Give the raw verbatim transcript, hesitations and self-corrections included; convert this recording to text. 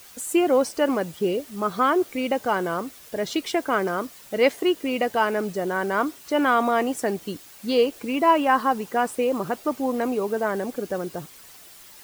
अस्य रोस्टर् मध्ये महान् क्रीडकानां, प्रशिक्षकाणां, रेफ़री क्रीडकानां जनानां च नामानि सन्ति, ये क्रीडायाः विकासे महत्त्वपूर्णं योगदानं कृतवन्तः।